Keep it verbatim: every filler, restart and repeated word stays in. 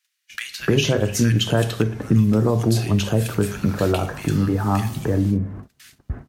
Später erschien die Zeitschrift im Möller Buch- und Zeitschriftenverlag GmbH, Berlin.